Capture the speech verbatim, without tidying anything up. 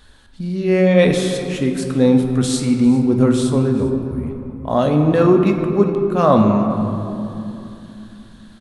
Yes, she exclaims, proceeding with her soliloquy. I knowed it would come.